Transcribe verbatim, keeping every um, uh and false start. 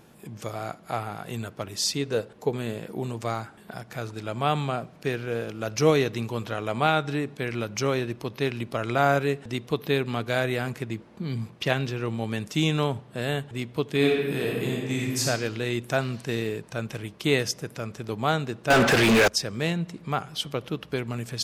va a, in Aparecida, come uno va a casa della mamma per la gioia di incontrare la madre, per la gioia di potergli parlare, di poter magari anche di piangere un momentino, eh, di poter eh, indirizzare a lei tante, tante richieste, tante domande, tanti ringraziamenti, ma soprattutto per manifestare